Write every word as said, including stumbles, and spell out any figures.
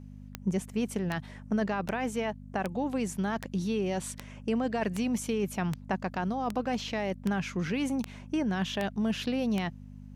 Действительно, многообразие – торговый знак ЕС, и мы гордимся этим, так как оно обогащает нашу жизнь и наше мышление.